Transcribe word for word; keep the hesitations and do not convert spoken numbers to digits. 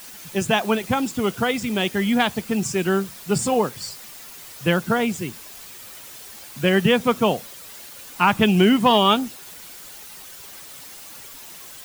is that when it comes to a crazy maker, you have to consider the source. They're crazy. They're difficult. I can move on.